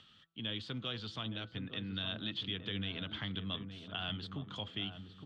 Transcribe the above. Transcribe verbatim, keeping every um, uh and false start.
You know, some guys are signed up and, and uh, literally are donating a pound a month. Um, it's called Coffee.